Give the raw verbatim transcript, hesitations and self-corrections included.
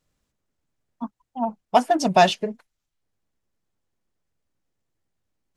Ja. Was denn zum Beispiel?